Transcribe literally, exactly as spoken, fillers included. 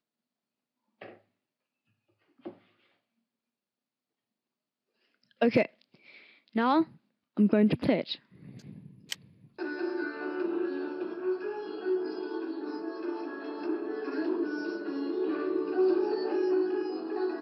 Okay, now I'm going to play it.